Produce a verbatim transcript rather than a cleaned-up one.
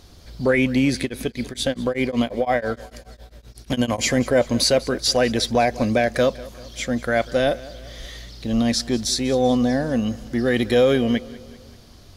braid these, get a fifty percent braid on that wire, and then I'll shrink wrap them separate, slide this black one back up, shrink wrap that, get a nice good seal on there, and be ready to go. You want to make